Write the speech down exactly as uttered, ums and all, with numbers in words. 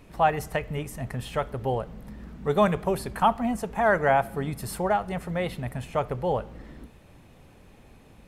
apply these techniques and construct a bullet. We're going to post a comprehensive paragraph for you to sort out the information and construct a bullet.